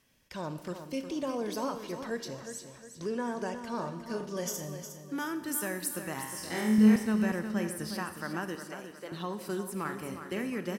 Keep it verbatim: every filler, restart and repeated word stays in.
Com for fifty dollars off your purchase. Blue Nile dot com, code LISTEN. Mom deserves the best, and there's no better place to shop for Mother's Day than Whole Foods Market. They're your